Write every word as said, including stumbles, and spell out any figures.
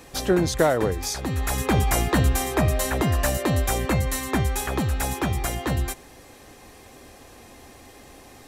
Western Skyways.